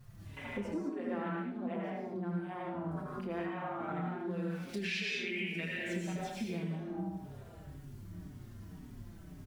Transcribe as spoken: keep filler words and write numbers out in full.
Est-ce que vous avez un livre voilà, qui viendrait en coup de cœur, un livre de chevet que vous appréciez particulièrement?